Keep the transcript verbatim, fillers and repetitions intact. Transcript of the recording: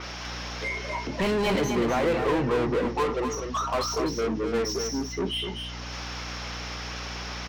Opinion is divided over the importance of causes of resuscitation.